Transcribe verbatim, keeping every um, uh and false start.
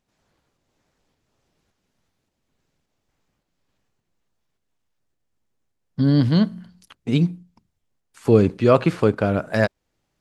Uhum. E foi, pior que foi, cara.